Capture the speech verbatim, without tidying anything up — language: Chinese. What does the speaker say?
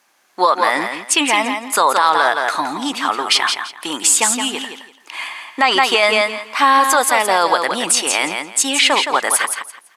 我们竟然走到了同一条路上，并相遇了。那一天，他坐在了我的面前，接受我的采访。